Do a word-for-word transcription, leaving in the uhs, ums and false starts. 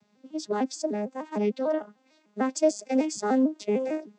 His wife Samantha had a daughter, Matis, and a son, Junior.